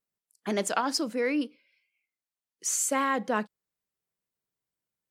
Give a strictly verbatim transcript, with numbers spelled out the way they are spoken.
And it's also very sad documentary.